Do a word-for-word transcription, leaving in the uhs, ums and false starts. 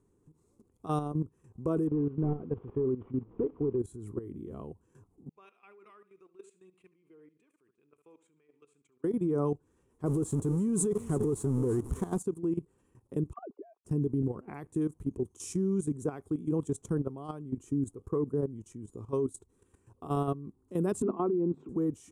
Um, but it is not necessarily as ubiquitous as radio. But I would argue the listening can be very different. And the folks who may have listened to radio have listened to music, have listened very passively, and podcasts tend to be more active. People choose exactly, you don't just turn them on, you choose the program, you choose the host. Um, and that's an audience which